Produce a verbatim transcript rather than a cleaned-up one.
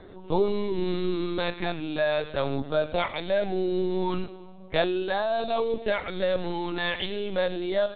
ثم كلا سوف تعلمون كلا لو تعلمون علم اليقين